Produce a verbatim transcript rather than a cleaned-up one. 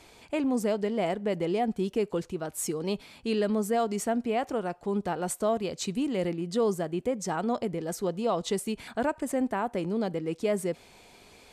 e il Museo delle Erbe e delle Antiche Coltivazioni. Il Museo di San Pietro racconta la storia civile e religiosa di Teggiano e della sua diocesi, rappresentata in una delle chiese